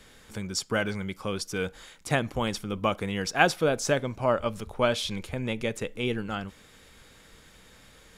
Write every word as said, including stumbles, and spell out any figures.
I think the spread is going to be close to ten points for the Buccaneers. As for that second part of the question, can they get to eight or nine?